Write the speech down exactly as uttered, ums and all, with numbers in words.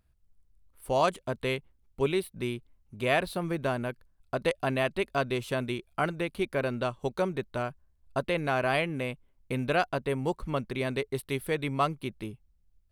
ਫੌਜ ਅਤੇ ਪੁਲਿਸ ਦੀ ਗ਼ੈਰ ਸੰਵਿਧਾਨਕ ਅਤੇ ਅਨੈਤਿਕ ਆਦੇਸ਼ਾਂ ਦੀ ਅਣਦੇਖੀ ਕਰਨ ਦਾ ਹੁਕਮ ਦਿੱਤਾ ਅਤੇ ਨਾਰਾਇਣ ਨੇ ਇੰਦਰਾ ਅਤੇ ਮੁੱਖ ਮੰਤਰੀਆਂ ਦੇ ਅਸਤੀਫੇ ਦੀ ਮੰਗ ਕੀਤੀ।